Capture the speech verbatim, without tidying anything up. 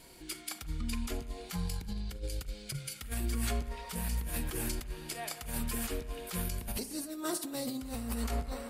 This is a mastermind in heaven.